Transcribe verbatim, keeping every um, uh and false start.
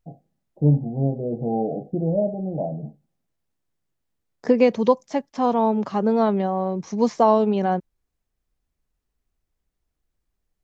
그런 부분에 대해서 어필을 해야 되는 거 아니야? 그게 도덕책처럼 가능하면 부부싸움이란